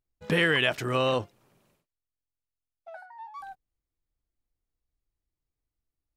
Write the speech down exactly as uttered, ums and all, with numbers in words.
Barret, after all.